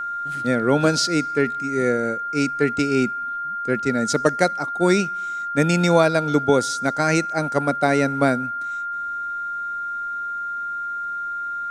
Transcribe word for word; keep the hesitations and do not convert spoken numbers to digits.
Yeah, Romans eight thirty-eight, thirty-nine. Sapagkat ako'y naniniwalang lubos na kahit ang kamatayan man